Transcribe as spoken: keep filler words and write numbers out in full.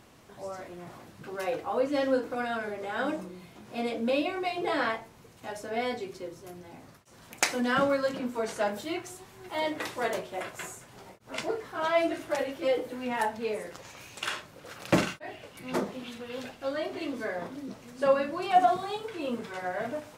or a noun. Right, always end with a pronoun or a noun, mm-hmm. and it may or may not have some adjectives in there. So now we're looking for subjects and predicates. What kind of predicate do we have here? A linking verb. So if we have a linking verb,